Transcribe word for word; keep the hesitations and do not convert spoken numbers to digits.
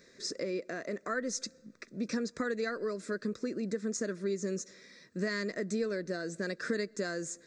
A, uh, an artist becomes part of the art world for a completely different set of reasons than a dealer does, than a critic does.